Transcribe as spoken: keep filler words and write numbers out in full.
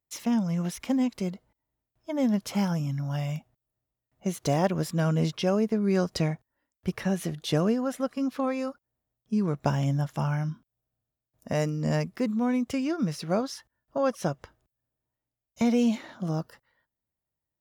His family was connected in an Italian way. His dad was known as Joey the Realtor, because if Joey was looking for you, you were buying the farm. And uh, good morning to you, Miss Rose. What's up? Eddie, look,